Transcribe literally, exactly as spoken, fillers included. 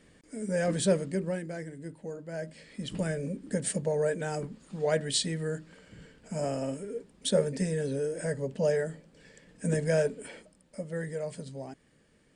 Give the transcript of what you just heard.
They obviously have a good running back and a good quarterback. He's playing good football right now. Wide receiver, uh, seventeen is a heck of a player. And they've got a very good offensive line.